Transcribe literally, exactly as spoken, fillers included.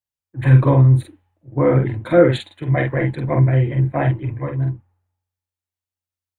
The Gonds were encouraged to migrate to Bombay and find employment.